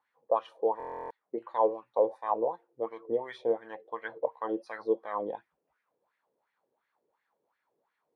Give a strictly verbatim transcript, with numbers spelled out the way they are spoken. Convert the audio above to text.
dla skóry i kołu taufanu wyludniły się w niektórych okolicach zupełnie.